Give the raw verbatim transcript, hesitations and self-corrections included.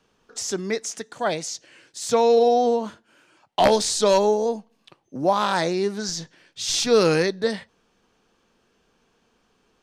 submits to Christ, so also wives should